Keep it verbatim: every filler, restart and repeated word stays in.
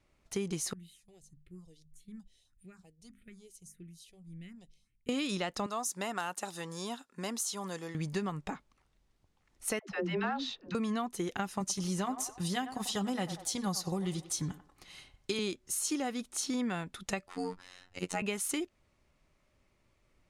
des solutions à cette pauvre victime, voire à déployer ces solutions lui-même. Et il a tendance même à intervenir, même si on ne le lui demande pas. Cette démarche dominante et infantilisante vient confirmer la victime dans ce rôle de victime. Et si la victime, tout à coup, est agacée